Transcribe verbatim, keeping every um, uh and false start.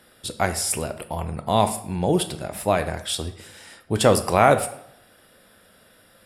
I slept on and off most of that flight, actually, which I was glad for.